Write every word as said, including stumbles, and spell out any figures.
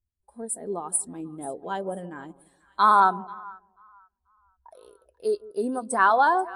Of course, I lost my note. Why wouldn't I? Um, Amygdala